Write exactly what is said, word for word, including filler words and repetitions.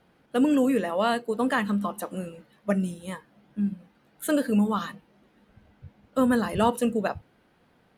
แล้วมึงรู้อยู่แล้วว่ากูต้องการคำตอบจากมึงวันนี้อ่ะอืมซึ่งก็คือเมื่อวานเออมันหลายรอบจนกูแบบ